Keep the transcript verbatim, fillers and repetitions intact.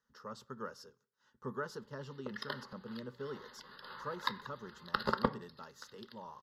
Trust Progressive. Progressive Casualty Insurance Company and Affiliates. Price and coverage match limited by state law.